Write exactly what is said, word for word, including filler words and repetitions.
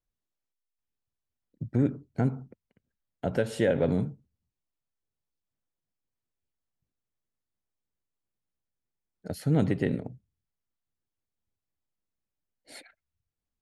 ブ、なん、新しいアルバム。あ、そんなの出てんの？